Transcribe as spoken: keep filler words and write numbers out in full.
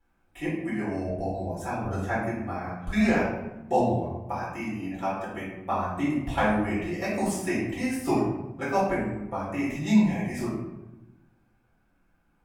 คลิปวิดีโอโปรโมทสร้างโปรดักชันขึ้นมาเพื่อโปรโมทปาร์ตี้นี้นะครับจะเป็นปาร์ตี้ private ที่ exclusive ที่สุดแล้วก็เป็นปาร์ตี้ที่ยิ่งใหญ่ที่สุด